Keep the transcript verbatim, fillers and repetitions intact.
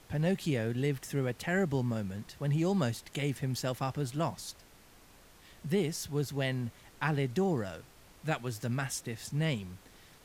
Pinocchio lived through a terrible moment when he almost gave himself up as lost. This was when Alidoro, that was the mastiff's name,